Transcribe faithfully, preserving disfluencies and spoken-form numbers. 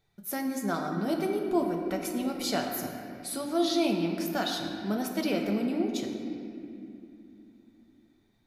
Отца не знала, но это не повод так с ним общаться. С уважением к старшим. В монастыре этому не учат.